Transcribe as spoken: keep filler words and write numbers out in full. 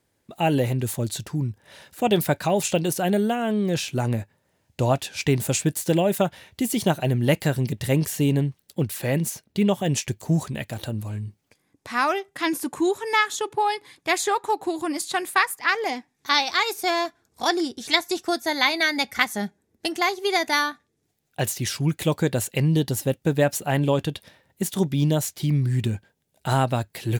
Alle Hände voll zu tun. Vor dem Verkaufsstand ist eine lange Schlange. Dort stehen verschwitzte Läufer, die sich nach einem leckeren Getränk sehnen, und Fans, die noch ein Stück Kuchen ergattern wollen. Paul, kannst du Kuchennachschub holen? Der Schokokuchen ist schon fast alle. Ei, ei, Sir. Rolli, ich lass dich kurz alleine an der Kasse. Bin gleich wieder da. Als die Schulglocke das Ende des Wettbewerbs einläutet, ist Rubinas Team müde, aber glücklich.